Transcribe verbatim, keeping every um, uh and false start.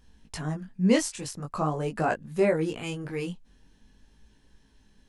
Time, Mistress Macaulay got very angry.